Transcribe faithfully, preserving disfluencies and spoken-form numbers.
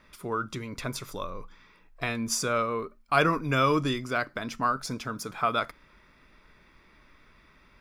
for doing TensorFlow. And so I don't know the exact benchmarks in terms of how that